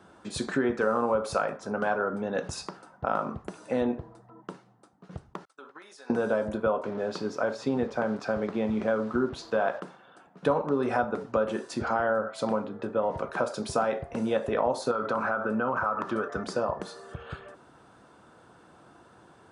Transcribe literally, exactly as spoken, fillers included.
to create their own websites in a matter of minutes. Um, and the reason that I'm developing this is I've seen it time and time again. You have groups that don't really have the budget to hire someone to develop a custom site, and yet they also don't have the know-how to do it themselves.